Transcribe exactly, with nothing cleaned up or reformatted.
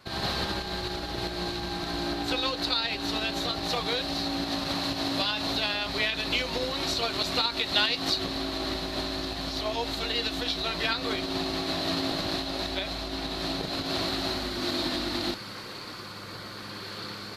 It's a low tide, so that's not so good. But uh, we had a new moon, so it was dark at night. So hopefully the fish are going to be hungry. Okay.